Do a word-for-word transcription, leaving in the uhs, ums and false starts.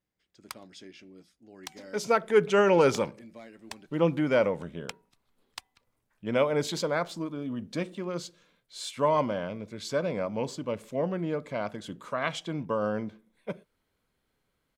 to the conversation with Lori Garrett. It's not good journalism. Invite everyone to we don't do that over here. You know, and it's just an absolutely ridiculous straw man that they're setting up, mostly by former neo-Catholics who crashed and burned